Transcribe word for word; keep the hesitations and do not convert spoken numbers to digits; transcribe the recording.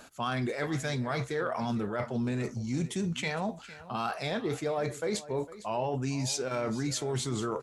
find everything right there on the R E P L Minute YouTube channel. Uh, and if you like Facebook, all these uh, resources are